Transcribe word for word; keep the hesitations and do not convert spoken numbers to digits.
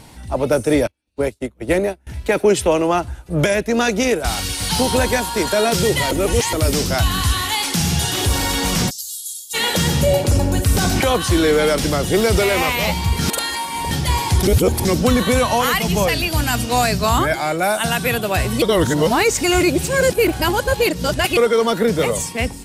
από τα τρία που έχει η οικογένεια και ακούει το όνομα Μπέτη Μαγκύρα. Κούκλα και αυτή, ταλαντούχα, δεν ακούς ταλαντούχα. Πιο ψηλή βέβαια από τη Μαρφίλη, δεν το λέμε αυτό. Το Κνοπούλη πήρε όλο το πόδι. Άρχισα λίγο να βγω εγώ, ναι, αλλά... αλλά πήρε το πόδι. Μα είσαι και λέω, τώρα τι ήρθα, εγώ το ήρθα. Τώρα και το μακρύτερο. Έτσι, έτσι.